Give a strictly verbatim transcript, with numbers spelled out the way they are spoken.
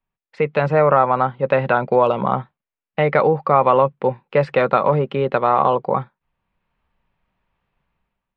Sitten seuraavana jo tehdään kuolemaa, eikä uhkaava loppu keskeytä ohi kiitävää alkua.